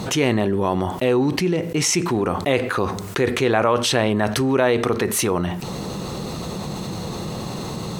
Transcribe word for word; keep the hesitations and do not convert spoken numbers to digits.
tiene all'uomo, è utile e sicuro. Ecco perché la roccia è natura e protezione.